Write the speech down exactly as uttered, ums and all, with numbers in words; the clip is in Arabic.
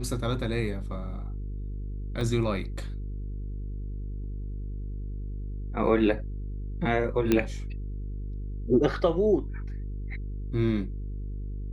خمسة تلاتة ليا ف as you like. اقول لك اقول لك ماشي. الاخطبوط. امم